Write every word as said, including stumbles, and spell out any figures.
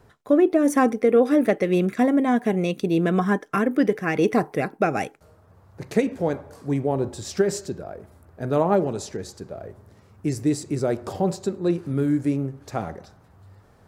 Covid ආසාදිත රෝහල්ගත වීම කළමනාකරණය කිරීම මහත් අර්බුදකාරී තත්ත්වයක් බවයි. The key point we wanted to stress today, and that I want to stress today, is this is a constantly moving target.